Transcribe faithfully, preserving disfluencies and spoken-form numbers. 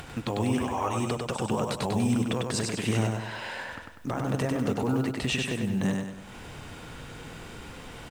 طويلة عريضة بتاخد وقت طويل وتقعد تذاكر فيها. بعد ما تعمل ده كله تكتشف ان